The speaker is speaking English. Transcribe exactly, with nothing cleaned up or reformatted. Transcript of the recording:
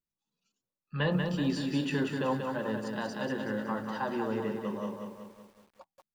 Menke's feature film credits as editor are tabulated below.